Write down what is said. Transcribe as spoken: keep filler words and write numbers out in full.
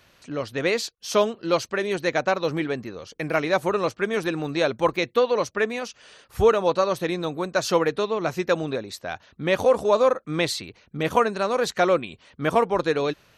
Los de B E S son los premios de Qatar dos mil veintidós. En realidad fueron los premios del Mundial, porque todos los premios fueron votados teniendo en cuenta sobre todo la cita mundialista. Mejor jugador, Messi. Mejor entrenador, Scaloni. Mejor portero, el...